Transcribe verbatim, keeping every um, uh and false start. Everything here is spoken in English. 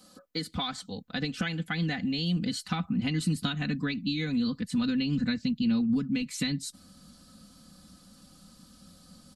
is possible. I think trying to find that name is tough. I mean, Henderson's not had a great year, and you look at some other names that I think, you know, would make sense.